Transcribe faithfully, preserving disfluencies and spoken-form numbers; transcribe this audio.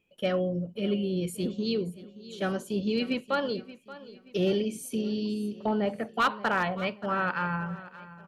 que é um, ele, esse rio, chama-se Rio Ivipani. Ele se conecta com a praia, né, com a, a,